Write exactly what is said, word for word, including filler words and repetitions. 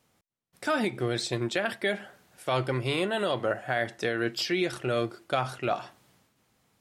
Caithfidh go bhfuil sin deachtar, fágam féin an obair thart ar a tríochlóg gach lá.